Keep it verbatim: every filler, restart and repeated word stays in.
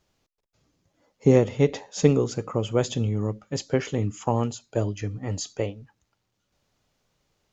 He had hit singles across Western Europe, especially in France, Belgium and Spain.